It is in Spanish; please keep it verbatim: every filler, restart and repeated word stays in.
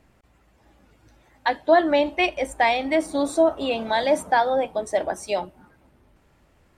Actualmente está en desuso y en mal estado de conservación.